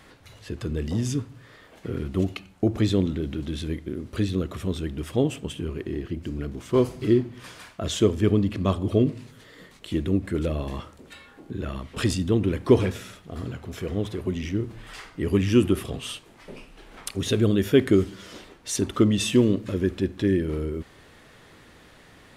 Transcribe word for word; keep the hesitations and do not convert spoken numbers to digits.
cette analyse. Euh, donc, au président de, de, de, de, président de la conférence des évêques de France, Monseigneur Éric de Moulin-Beaufort, et à sœur Véronique Margron, qui est donc la, la présidente de la COREF, hein, la conférence des religieux et religieuses de France. Vous savez en effet que cette commission avait été euh,